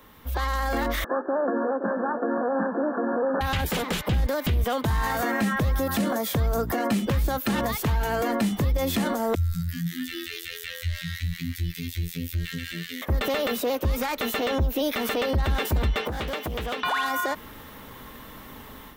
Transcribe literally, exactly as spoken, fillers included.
Quando te zombala, tem que te machuca. No sofá da sala, te deixa maluca. Eu tenho certeza que cê fica sem noção. Quando te zombala.